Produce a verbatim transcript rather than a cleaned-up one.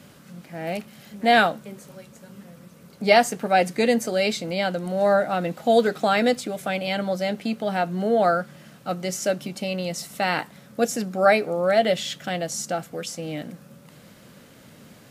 Okay. And now, insulates them and everything too. Yes, it provides good insulation. Yeah, the more um, in colder climates, you will find animals and people have more of this subcutaneous fat. What's this bright reddish kind of stuff we're seeing?